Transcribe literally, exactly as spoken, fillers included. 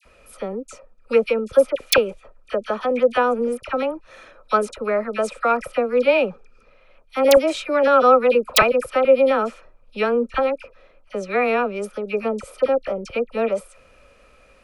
Sint, with implicit faith that the hundred thousand is coming, wants to wear her best frocks every day. And as if she were not already quite excited enough, young Pennock has very obviously begun to sit up and take notice.